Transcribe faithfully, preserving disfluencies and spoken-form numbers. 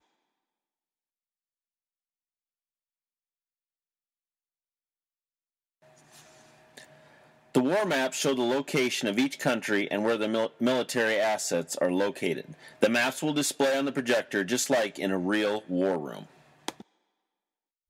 The war maps show the location of each country and where the mil- military assets are located. The maps will display on the projector just like in a real war room.